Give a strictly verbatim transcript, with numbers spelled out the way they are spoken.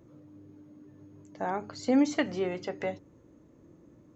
Так, семьдесят девять опять.